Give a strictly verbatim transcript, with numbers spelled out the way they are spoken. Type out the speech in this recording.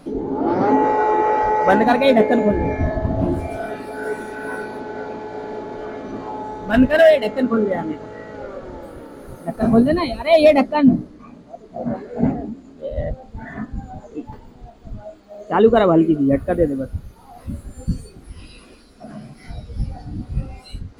बंद करके ढक्कन खोल दिया, बंद करो, ये ढक्कन खोल दिया हमने, ढक्कन खोल देना यार, ये ढक्कन चालू करा, हल्की सी झटका दे दे बस।